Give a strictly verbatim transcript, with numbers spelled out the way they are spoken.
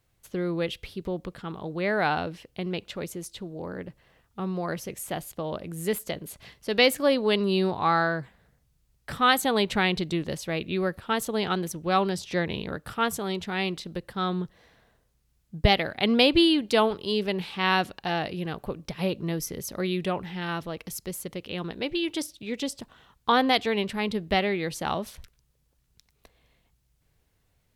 through which people become aware of and make choices toward a more successful existence. So basically, when you are constantly trying to do this, right? You are constantly on this wellness journey. You're constantly trying to become better. And maybe you don't even have a, you know, quote, diagnosis, or you don't have like a specific ailment. Maybe you just, you're just on that journey and trying to better yourself.